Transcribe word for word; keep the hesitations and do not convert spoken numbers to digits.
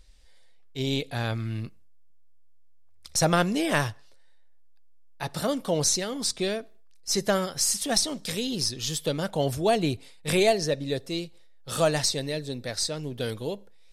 Et euh, ça m'a amené à, à prendre conscience que c'est en situation de crise, justement, qu'on voit les réelles habiletés relationnelles d'une personne ou d'un groupe.